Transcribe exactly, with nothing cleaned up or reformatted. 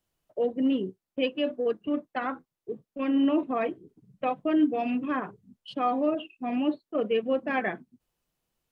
অগ্নি থেকে প্রচুর তাপ উৎপন্ন হয়, তখন ব্রহ্মা সহ সমস্ত দেবতারা